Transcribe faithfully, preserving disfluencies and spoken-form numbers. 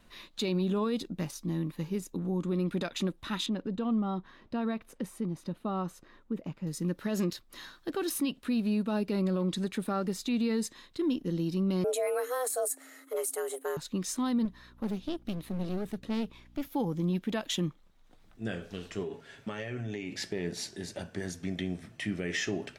Jamie Lloyd, best known for his award-winning production of Passion at the Donmar, directs a sinister farce with echoes in the present. I got a sneak preview by going along to the Trafalgar Studios to meet the leading men during rehearsals, and I started by asking Simon whether he'd been familiar with the play before the new production. No, not at all. My only experience is, uh, has been doing two very short